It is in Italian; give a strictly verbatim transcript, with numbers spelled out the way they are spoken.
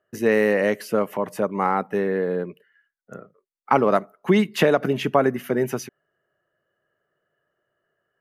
ex forze armate. Allora, qui c'è la principale differenza